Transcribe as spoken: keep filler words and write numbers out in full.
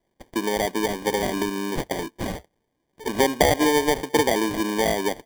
την ώρα του αδρεναλίνου. Δεν πάβει όμως να σου προκαλεί ζημιά για